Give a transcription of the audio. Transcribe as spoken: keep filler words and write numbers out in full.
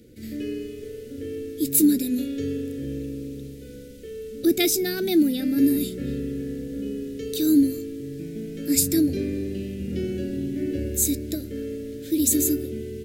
いつまでも私の雨も止まない。今日も明日もずっと降り注ぐ。